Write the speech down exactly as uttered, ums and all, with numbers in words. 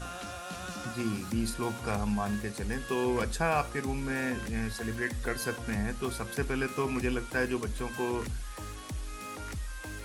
जी, बीस लोग का हम मान के चलें तो अच्छा आपके रूम में सेलिब्रेट कर सकते हैं। तो सबसे पहले तो मुझे लगता है जो बच्चों को